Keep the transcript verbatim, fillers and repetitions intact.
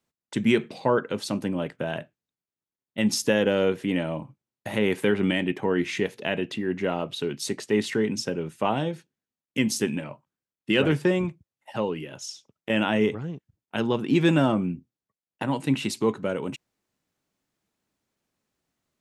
to be a part of something like that instead of, you know, hey, if there's a mandatory shift added to your job, so it's six days straight instead of five, instant no. The other right. thing, hell yes. And I, right. I love even, um, I don't think she spoke about it when she